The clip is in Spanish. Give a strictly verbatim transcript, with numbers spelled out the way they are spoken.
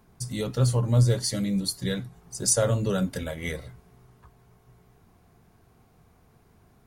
y otras formas de acción industrial cesaron durante la guerra.